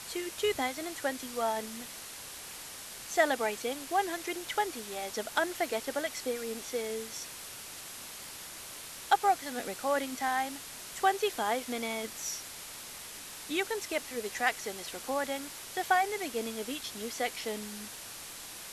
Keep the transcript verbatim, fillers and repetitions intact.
to two thousand twenty-one, celebrating one hundred twenty years of unforgettable experiences. Approximate recording time, twenty-five minutes. You can skip through the tracks in this recording to find the beginning of each new section.